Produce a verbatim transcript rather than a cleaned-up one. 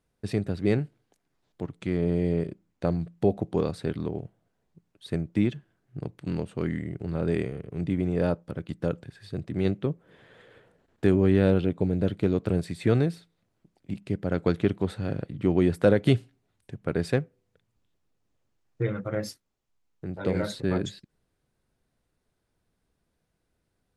te sientas bien, porque tampoco puedo hacerlo sentir. No, no soy una de una divinidad para quitarte ese sentimiento. Te voy a recomendar que lo transiciones y que para cualquier cosa yo voy a estar aquí. ¿Te parece? Sí, me parece. Dale, gracias, Macho. Entonces,